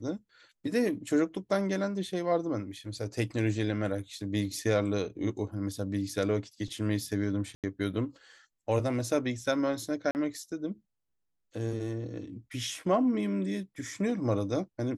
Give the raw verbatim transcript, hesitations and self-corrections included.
Bir de çocukluktan gelen de şey vardı benim işte mesela teknolojiyle merak işte bilgisayarla o- hani mesela bilgisayarla vakit geçirmeyi seviyordum şey yapıyordum. Oradan mesela bilgisayar mühendisliğine kaymak istedim. Ee, pişman mıyım diye düşünüyorum arada. Hani